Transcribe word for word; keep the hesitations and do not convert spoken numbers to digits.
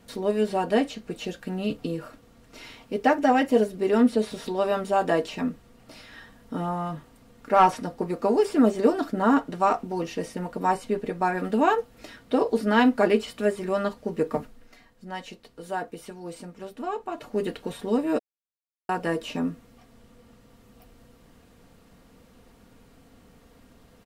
В условии задачи подчеркни их. Итак, давайте разберемся с условием задачи. Красных кубиков восемь, а зеленых на два больше. Если мы к восьми прибавим два, то узнаем количество зеленых кубиков. Значит, запись восемь плюс два подходит к условию задачи.